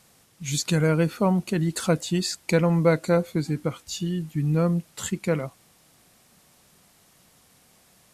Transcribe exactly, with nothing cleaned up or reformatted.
Jusqu'à la réforme Kallikratis, Kalambaka faisait partie du nome Trikala.